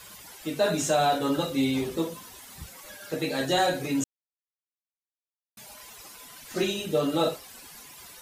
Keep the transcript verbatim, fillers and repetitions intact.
kita bisa download di YouTube, ketik aja Green free download.